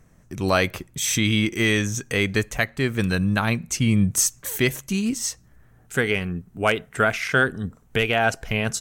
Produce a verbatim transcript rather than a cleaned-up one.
like she is a detective in the nineteen fifties. Friggin' white dress shirt and big ass pants,